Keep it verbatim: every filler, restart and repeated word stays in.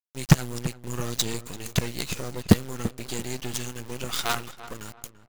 می توانید مراجعه کنید تا یک رابطه مربیگری دوجانبه را خلق کند.